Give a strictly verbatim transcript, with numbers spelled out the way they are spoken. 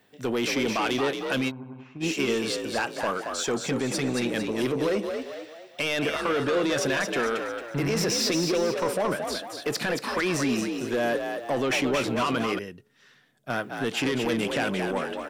the way she embodied it. I mean, she is that part so convincingly and believably. And her ability as an actor, it is a singular performance. It's kind of crazy that, although she was nominated, uh, that she didn't win the Academy Award.